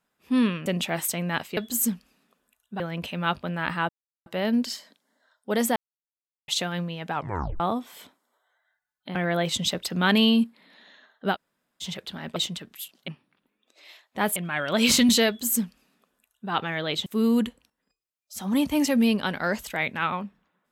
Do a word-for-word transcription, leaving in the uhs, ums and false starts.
Hmm. It's interesting that feeling came up when that happened. What is that showing me about myself and my relationship to money, about my relationship to my relationships? That's in my relationships, about my relationship, food. So many things are being unearthed right now.